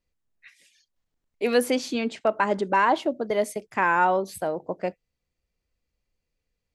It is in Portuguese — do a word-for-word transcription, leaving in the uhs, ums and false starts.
E vocês tinham, tipo, a parte de baixo ou poderia ser calça ou qualquer.